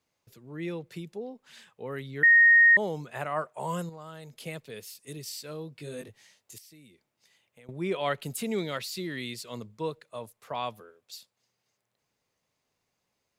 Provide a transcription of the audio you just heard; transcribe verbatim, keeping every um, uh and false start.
with real people, or you're home at our online campus. It is so good to see you. And we are continuing our series on the book of Proverbs.